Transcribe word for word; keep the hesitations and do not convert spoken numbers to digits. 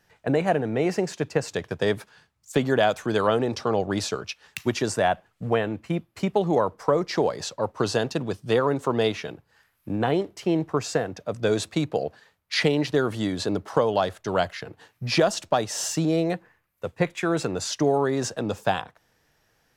And they had an amazing statistic that they've figured out through their own internal research, which is that when pe- people who are pro-choice are presented with their information, nineteen percent of those people change their views in the pro-life direction just by seeing the pictures and the stories and the facts.